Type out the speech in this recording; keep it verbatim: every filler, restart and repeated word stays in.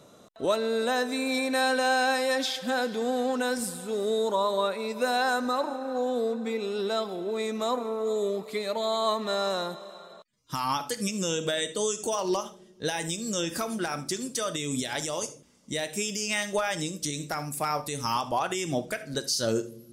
والذين لا يشهدون الزور وإذا مروا باللغو مروا كراما. Họ tức những người bề tôi của Allah là những người không làm chứng cho điều giả dối, và khi đi ngang qua những chuyện tầm phào thì họ bỏ đi một cách lịch sự.